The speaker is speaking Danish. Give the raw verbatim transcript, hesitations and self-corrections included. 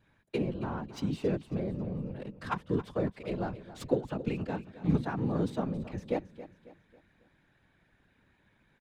eller t-shirts med nogle kraftudtryk, eller sko, der blinker på samme måde som en kasket.